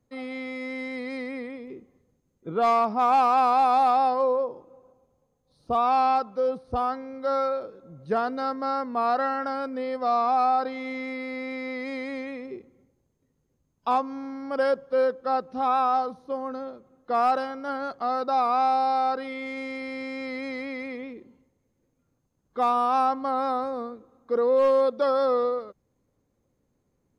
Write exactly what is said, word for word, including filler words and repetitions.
रहाओ साध संग जन्म मरण निवारी, अमृत कथा सुन करन आधारी। काम क्रोध